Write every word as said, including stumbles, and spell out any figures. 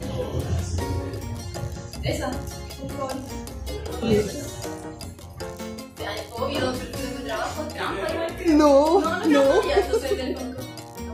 Esa, un poco. ¿Te han obvio perfil de trabajo? ¿Trampa igual? No, no, no. no. Ya, entonces del banco.